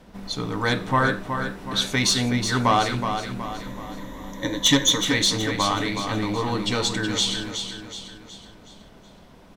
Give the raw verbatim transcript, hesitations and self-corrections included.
So the red part, part is facing, facing your body, body, body, and the chips are facing your body, and the little adjusters